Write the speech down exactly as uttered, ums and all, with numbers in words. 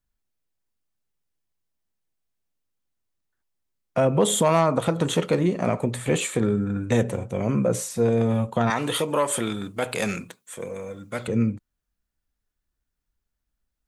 أه، بص انا دخلت الشركه دي، انا كنت فريش في الداتا تمام، بس أه، كان عندي خبره في الباك اند في الباك اند.